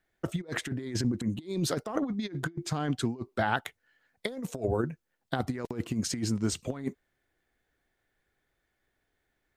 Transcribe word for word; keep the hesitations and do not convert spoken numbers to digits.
a few extra days in between games, I thought it would be a good time to look back and forward at the L A Kings season at this point.